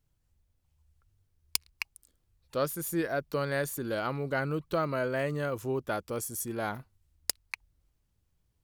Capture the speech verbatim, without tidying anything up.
Tɔsisi etɔ̃lia si le Amuga nutoa me lae nye Volta tɔsisi la.